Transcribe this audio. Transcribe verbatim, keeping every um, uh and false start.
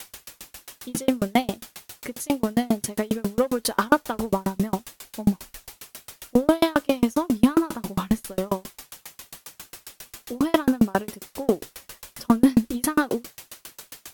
이 질문에 그 친구는 제가 이걸 물어볼 줄 알았다고 말하며 어머, 오해하게 해서 미안하다고 말했어요. 오해라는 말을 듣고 저는 이상한 오,